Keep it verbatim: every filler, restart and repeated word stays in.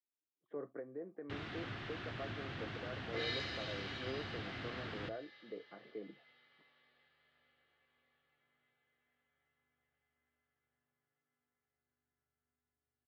Sorprendentemente, fue capaz de encontrar modelos para desnudos en la zona rural de Argelia.